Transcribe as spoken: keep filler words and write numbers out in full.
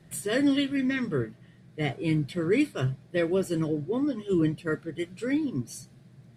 Suddenly remembered that in Tarifa there was an old woman who interpreted dreams.